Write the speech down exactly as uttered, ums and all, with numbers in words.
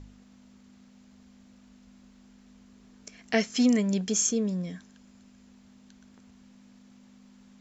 афина не беси меня